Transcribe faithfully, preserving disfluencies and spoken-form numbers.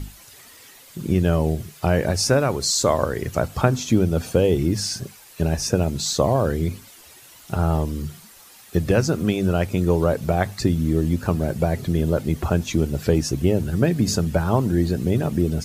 you know, I, I said I was sorry. If I punched you in the face and I said I'm sorry, um, it doesn't mean that I can go right back to you or you come right back to me and let me punch you in the face again. There may be some boundaries. It may not be